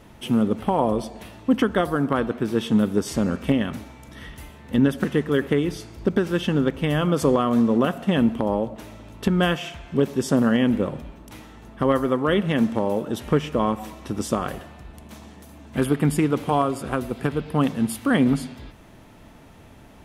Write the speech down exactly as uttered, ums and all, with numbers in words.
of the paws, which are governed by the position of the center cam. In this particular case, the position of the cam is allowing the left-hand pawl to mesh with the center anvil. However, the right-hand pawl is pushed off to the side. As we can see, the paws has the pivot point and springs,